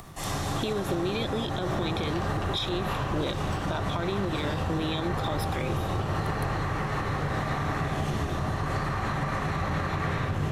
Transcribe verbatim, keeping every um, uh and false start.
He was immediately appointed chief whip by party leader Liam Cosgrave.